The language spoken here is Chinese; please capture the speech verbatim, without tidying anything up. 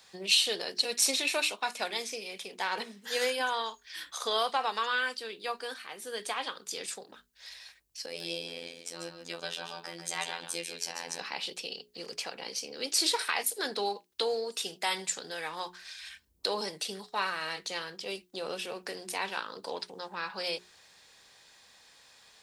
嗯，是的，就其实说实话，挑战性也挺大的，因为要和爸爸妈妈就要跟孩子的家长接触嘛，所以就有的时候跟家长接触起来，就还是挺有挑战性的。因为其实孩子们都都挺单纯的，然后都很听话啊，这样就有的时候跟家长沟通的话会。